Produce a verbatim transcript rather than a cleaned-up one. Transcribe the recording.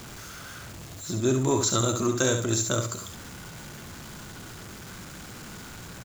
sberbox она крутая приставка